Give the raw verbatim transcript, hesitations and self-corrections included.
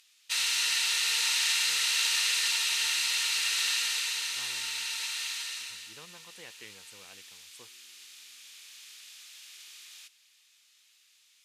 いろんなことやってるのはすごいあるかも。そう